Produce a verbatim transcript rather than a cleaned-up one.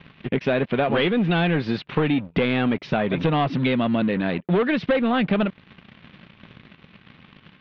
Excited for that one. Ravens-Niners is pretty damn exciting. It's an awesome game on Monday night. We're going to spade the line coming up.